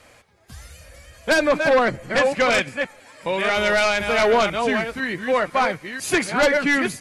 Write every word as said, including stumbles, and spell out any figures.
And the fourth is good. Over on the red line, so I got one, two, three, four, five, six red cubes.